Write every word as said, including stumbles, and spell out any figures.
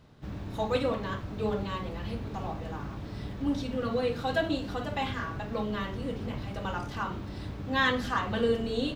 เขาก็โยนนะโยนงานอย่างนั้นให้กูตลอดเวลามึงคิดดูนะเว้ยเขาจะมีเขาจะไปหาแบบโรงงานที่อื่นที่ไหนใครจะมารับทำงานขายมาเรือนนี้